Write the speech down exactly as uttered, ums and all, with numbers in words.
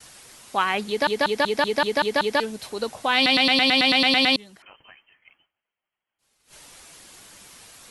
画一道一道一道一道一道一道一道，就是图的宽。